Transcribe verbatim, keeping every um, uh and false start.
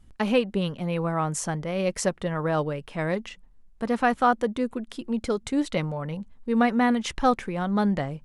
I hate being anywhere on Sunday except in a railway carriage, but if I thought the Duke would keep me till Tuesday morning, we might manage Peltry on Monday.